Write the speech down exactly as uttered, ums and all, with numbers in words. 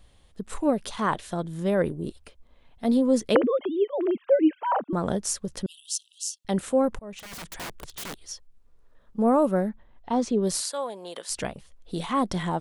The poor cat felt very weak, and he was able to eat only thirty-five mullets with tomato sauce and four portions of trout with cheese. Moreover, as he was so in need of strength, he had to have